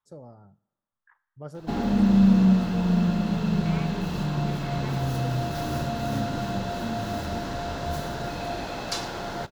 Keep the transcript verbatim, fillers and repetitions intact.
Eso va, va a ser un...